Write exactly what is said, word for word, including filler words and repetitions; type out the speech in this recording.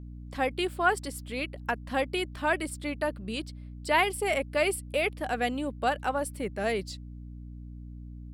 Thirty first street आ thirty third स्ट्रीटक बीच चारि सए एकैस एट्थ एवेन्यू पर अवस्थित अछि।